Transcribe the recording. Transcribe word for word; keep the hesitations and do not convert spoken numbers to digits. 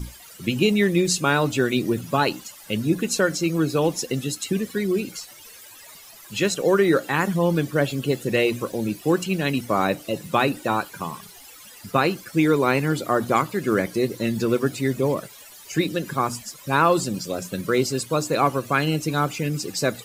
Begin your new smile journey with Byte, and you could start seeing results in just two to three weeks. Just order your at-home impression kit today for only fourteen ninety-five at byte dot com. Byte clear aligners are doctor-directed and delivered to your door. Treatment costs thousands less than braces, plus they offer financing options, accept